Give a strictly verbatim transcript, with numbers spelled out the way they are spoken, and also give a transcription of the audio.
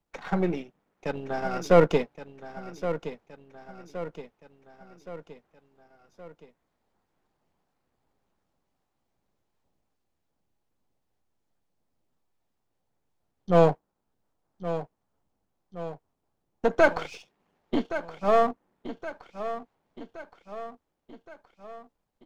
عامل ايه؟ كان سعره كام؟ كان سعره كام؟ كان سعره كام؟ كان سعره كام؟ كان سعره كام؟ اه اه اه تاكل تاكل اه تاكل اه تاكل اه تاكل اه